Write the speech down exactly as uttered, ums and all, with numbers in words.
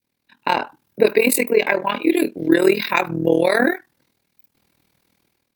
Uh, but basically, I want you to really have more